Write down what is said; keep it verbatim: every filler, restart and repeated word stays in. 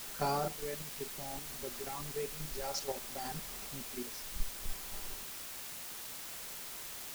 car when to form the groundbreaking jazz rock band Nucleus.